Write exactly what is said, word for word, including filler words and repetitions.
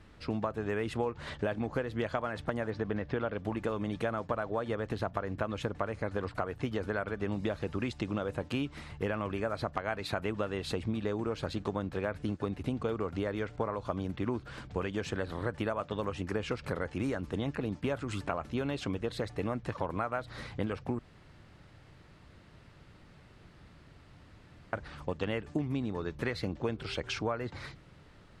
un bate de béisbol. Las mujeres viajaban a España desde Venezuela, República Dominicana o Paraguay, a veces aparentando ser parejas de los cabecillas de la red en un viaje turístico. Una vez aquí, eran obligadas a pagar esa deuda de seis mil euros, así como entregar cincuenta y cinco euros diarios por alojamiento y luz. Por ello se les retiraba todos los ingresos que recibían. Tenían que limpiar sus instalaciones, someterse a extenuantes jornadas en los clubes o tener un mínimo de tres encuentros sexuales